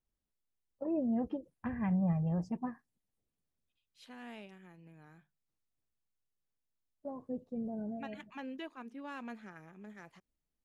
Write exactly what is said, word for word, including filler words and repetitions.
เอ้ยอย่างนี้ก็กินอาหารเหนือเยอะใช่ปะใช่อาหารเหนือเราเคยกินแต่เราไม่มันมันด้วยความที่ว่ามันหามันหาทาน